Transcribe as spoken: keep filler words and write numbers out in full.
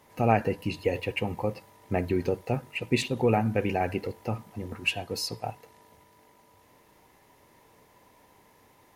Talált egy kis gyertyacsonkot, meggyújtotta, s a pislogó láng bevilágította a nyomorúságos szobát.